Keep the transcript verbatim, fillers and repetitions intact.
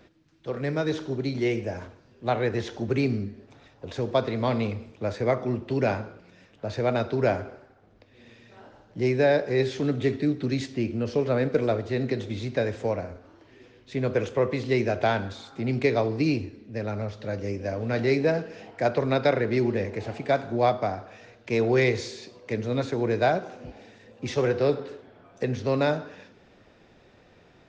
Tornem a descobrir Lleida, la redescobrim, el seu patrimoni, la seva cultura, la seva natura. Lleida és un objectiu turístic, no solament per la gent que ens visita de fora, sinó pels propis lleidatans. Tenim que gaudir de la nostra Lleida, una Lleida que ha tornat a reviure, que s'ha ficat guapa, que ho és, que ens dona seguretat i, sobretot, ens dona